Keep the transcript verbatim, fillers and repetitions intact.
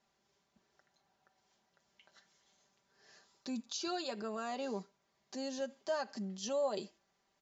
ты че я говорю ты же так джой